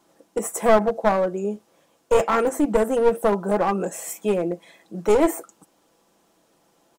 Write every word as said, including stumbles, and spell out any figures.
It's terrible quality. It honestly doesn't even feel good on the skin. This